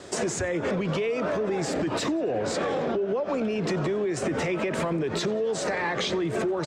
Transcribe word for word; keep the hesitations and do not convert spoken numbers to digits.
To say we gave police the tools. Well, what we need to do is to take it from the tools to actually force